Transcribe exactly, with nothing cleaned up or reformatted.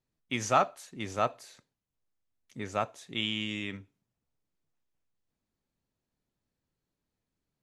Exato, exato, exato. E